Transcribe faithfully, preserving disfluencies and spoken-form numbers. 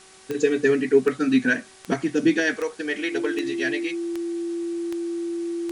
जैसे में seventy two percent दिख रहा है, बाकी सभी का अप्रोक्सीमेटली डबल डिजिट यानी कि